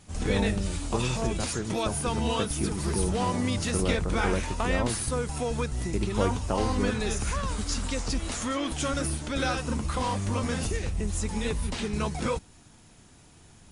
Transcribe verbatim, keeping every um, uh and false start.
For someone to want me, just get back. I am so forward thinking, I'm ominous. But you get your thrills trying to spill out them compliments. Insignificant, I'm built.